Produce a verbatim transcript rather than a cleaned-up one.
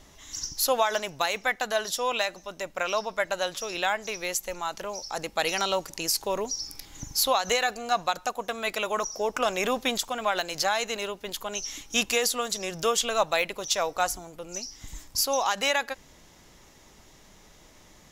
So వాళ్ళని భయపెట్టదలుచో లేకపోతే ప్రలోభ పెట్టదలుచో ఇలాంటివి వేస్తే మాత్రం అది పరిగణలోకి తీసుకోరు. సో అదే రకంగా భర్త కుటుంబీకులు కూడా కోర్టులో నిరూపించుకొని వాళ్ళ నిజాయితీ నిరూపించుకొని ఈ కేసులోంచి నిర్దోషులుగా బయటకు వచ్చే అవకాశం ఉంటుంది. సో అదే రకంగా